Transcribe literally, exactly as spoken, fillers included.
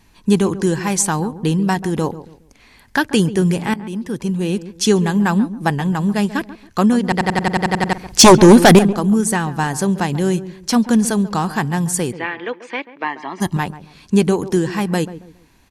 nhiệt độ từ hai mươi sáu đến ba mươi tư độ. Các tỉnh từ Nghệ An đến Thừa Thiên Huế chiều nắng nóng và nắng nóng gay gắt, có nơi đặc, đặc, đặc, đặc, đặc, đặc, đặc. Chiều tối và đêm có mưa rào và dông vài nơi, trong cơn dông có khả năng xảy ra lốc sét và gió giật mạnh, nhiệt độ từ hai mươi bảy